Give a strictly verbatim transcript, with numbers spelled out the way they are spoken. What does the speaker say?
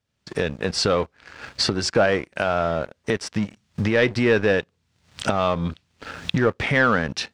and and so so this guy, uh, it's the the idea that um, you're a parent